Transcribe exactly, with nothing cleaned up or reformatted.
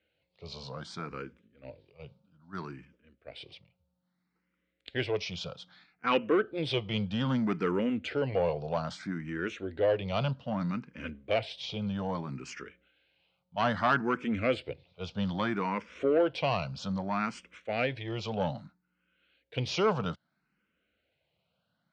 Because as I said, I, you know, I, it really impresses me. Here's what she says. Albertans have been dealing with their own turmoil the last few years regarding unemployment and busts in the oil industry. My hard-working husband has been laid off four times in the last five years alone. Conservatives